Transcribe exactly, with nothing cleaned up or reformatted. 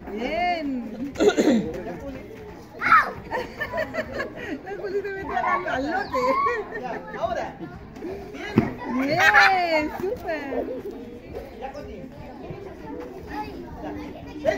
Bien. La pusiste meter al, al lote. Ya, ahora. Bien. Bien, súper. Ya contigo.